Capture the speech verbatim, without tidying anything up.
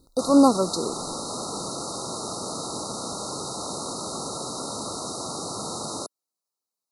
It will never do.